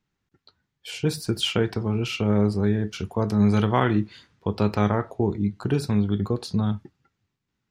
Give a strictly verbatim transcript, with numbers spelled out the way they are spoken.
"Wszyscy trzej towarzysze za jej przykładem zerwali po tataraku i, gryząc wilgotne